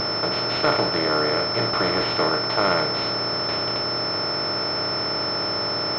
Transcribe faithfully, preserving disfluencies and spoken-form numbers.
settled the area in prehistoric times.